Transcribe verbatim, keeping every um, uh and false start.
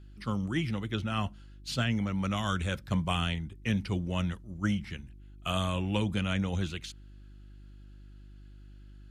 term regional because now Sangamon and Menard have combined into one region. Uh, Logan, I know, has ex-